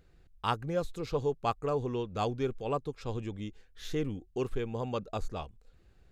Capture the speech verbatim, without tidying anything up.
আগ্নেয়াস্ত্রসহ পাকড়াও হল দাউদের পলাতক সহযোগী শেরু ওরফে মোহাম্মদ আসলাম